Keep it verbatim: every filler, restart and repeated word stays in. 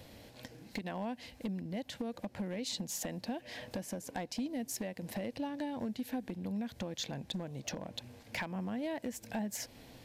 Genauer im Network Operations Center, das das I T-Netzwerk im Feldlager und die Verbindung nach Deutschland monitort. Kammermeier ist als